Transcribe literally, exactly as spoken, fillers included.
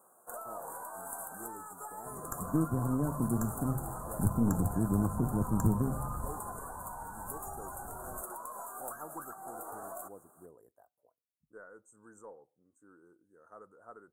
Deux dernières compositions de films de Dieu, de morceaux qui l'a composé. Well, how good of a film was it really at that point? Yeah, it's a result. It's your, you know, how did how did it